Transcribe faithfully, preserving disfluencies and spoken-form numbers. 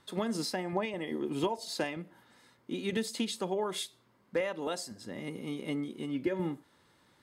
wins the same way and it results the same. You just teach the horse bad lessons, and, and, and you give them